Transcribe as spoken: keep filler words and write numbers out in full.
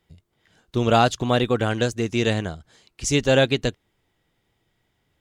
तुम राजकुमारी को ढांढस देती रहना, किसी तरह की तक